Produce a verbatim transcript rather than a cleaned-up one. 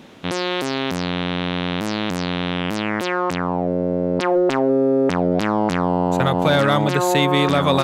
So now play around with the C V level.